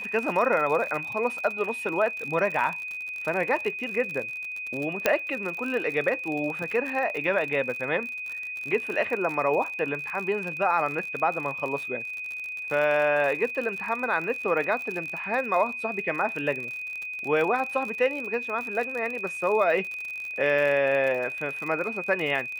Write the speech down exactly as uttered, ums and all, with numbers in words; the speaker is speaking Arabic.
كذا مره انا براجع، انا مخلص قبل نص الوقت مراجعه، فانا رجعت كتير جدا ومتاكد من كل الاجابات وفاكرها اجابه اجابه تمام. جيت في الاخر لما روحت الامتحان بينزل بقى على النت بعد ما نخلصه يعني، فجبت الامتحان من على النت ورجعت الامتحان مع واحد صاحبي كان معايا في اللجنه، وواحد صاحبي تاني ما كانش معايا في اللجنه يعني، بس هو ايه آه في في مدرسه تانية يعني.